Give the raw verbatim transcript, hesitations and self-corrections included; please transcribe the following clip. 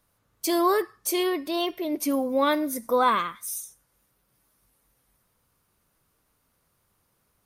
To look too deep into one's glass.